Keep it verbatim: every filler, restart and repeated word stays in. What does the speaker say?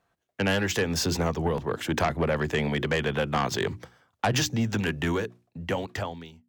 and I understand this isn't how the world works. We talk about everything and we debate it ad nauseum. I just need them to do it. Don't tell me